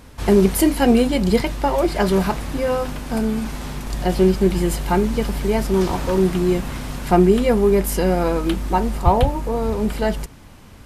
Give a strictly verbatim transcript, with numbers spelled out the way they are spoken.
Ähm, gibt es denn Familie direkt bei euch? Also habt ihr, ähm, also nicht nur dieses familiäre Flair, sondern auch irgendwie Familie, wo jetzt äh, Mann, Frau äh, und vielleicht